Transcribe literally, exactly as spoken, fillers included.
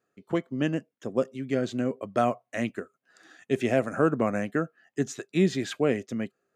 a quick minute to let you guys know about Anchor. If you haven't heard about Anchor, it's the easiest way to make